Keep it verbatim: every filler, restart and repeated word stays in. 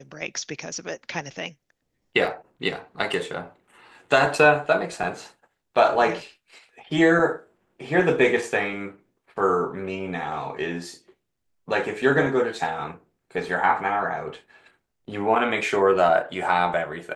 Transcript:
breaks because of it, kind of thing. Yeah, yeah, I get you. That uh, that makes sense. But Yeah. like here, here the biggest thing for me now is like if you're gonna go to town because you're half an hour out, you want to make sure that you have everything.